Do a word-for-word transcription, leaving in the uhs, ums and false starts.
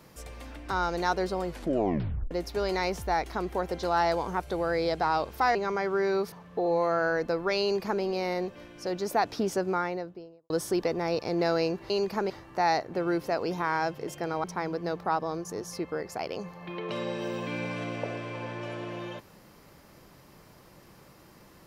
Um, and now there's only four. But it's really nice that come fourth of July, I won't have to worry about firing on my roof or the rain coming in. So just that peace of mind of being able to sleep at night and knowing rain coming, that the roof that we have is going to last time with no problems is super exciting.